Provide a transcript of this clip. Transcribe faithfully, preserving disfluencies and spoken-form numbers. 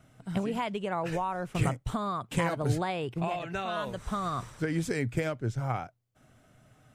And we had to get our water from camp, a pump out of a lake. We oh, had to no. prime the pump. So you're saying camp is hot?